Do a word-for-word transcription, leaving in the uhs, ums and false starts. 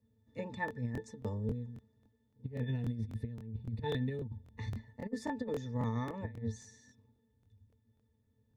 incomprehensible. You got an uneasy feeling. You kind of knew. I knew something was wrong. I was...